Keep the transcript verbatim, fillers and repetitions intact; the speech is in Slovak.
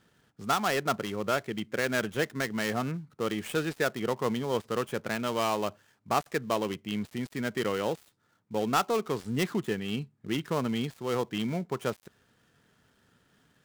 Známa jedna príhoda, kedy tréner Jack McMahon, ktorý v šesťdesiatych rokoch minulého storočia trénoval basketbalový tím Cincinnati Royals, bol natoľko znechutený výkonmi svojho tímu počas